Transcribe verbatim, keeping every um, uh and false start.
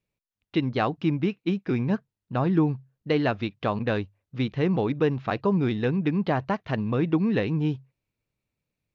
Trình Giảo Kim biết ý cười ngất, nói luôn, đây là việc trọn đời, vì thế mỗi bên phải có người lớn đứng ra tác thành mới đúng lễ nghi.